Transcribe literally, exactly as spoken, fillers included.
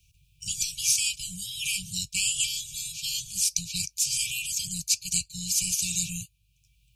南西部ウォーレンはベイヤーモンファームスとフェッチジェラルドの地区で構成される。